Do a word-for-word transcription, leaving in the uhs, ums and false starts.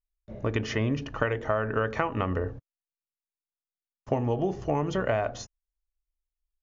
like a changed credit card or account number. For mobile forms or apps,